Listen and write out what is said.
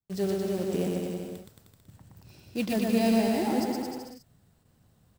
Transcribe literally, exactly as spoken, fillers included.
जरूरत होती है। ये ढक गया है।